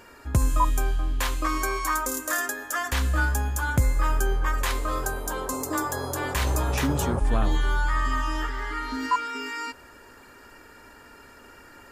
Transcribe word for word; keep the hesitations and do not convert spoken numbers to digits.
Choose your flower.